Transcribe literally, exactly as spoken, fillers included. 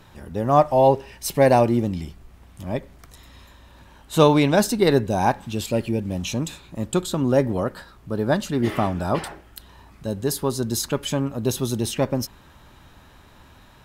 They're not all spread out evenly, right? So we investigated that, just like you had mentioned, and it took some legwork, but eventually we found out that this was a description, uh, this was a discrepancy